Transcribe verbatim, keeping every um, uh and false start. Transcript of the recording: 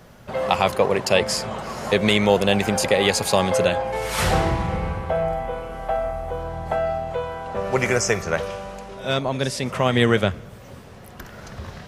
I have got what it takes. It'd mean more than anything to get a yes off Simon today. What are you going to sing today? Um, I'm going to sing Cry Me a River.